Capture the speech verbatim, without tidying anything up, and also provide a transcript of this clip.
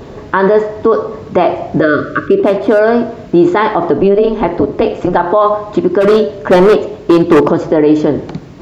understood that the architectural design of the building had to take Singapore typically climate into consideration.